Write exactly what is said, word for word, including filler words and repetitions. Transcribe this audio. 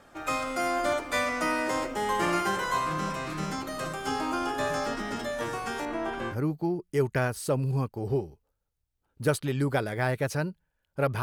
हरूको एउटा समूहको हो जसले लुगा लगाएका छन् र